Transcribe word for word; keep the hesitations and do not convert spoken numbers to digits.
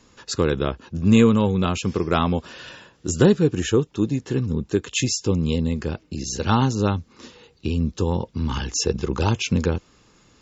skoraj da dnevno v našem programu. Zdaj pa je prišel tudi trenutek čisto njenega izraza in to malce drugačnega.